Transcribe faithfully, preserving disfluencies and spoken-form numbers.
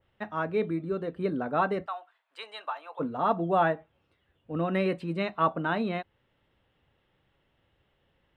आगे वीडियो देखिए लगा देता हूँ। जिन जिन भाइयों को लाभ हुआ है, उन्होंने ये चीज़ें अपनाई हैं।